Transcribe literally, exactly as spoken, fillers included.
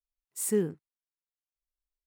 数